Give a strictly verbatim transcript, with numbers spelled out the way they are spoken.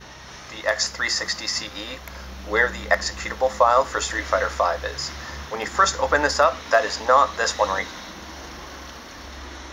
the X three sixty C E where the executable file for Street Fighter five is. When you first open this up, that is not this one right here.